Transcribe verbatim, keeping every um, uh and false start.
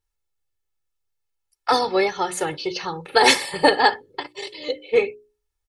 啊，我也好喜欢吃肠饭。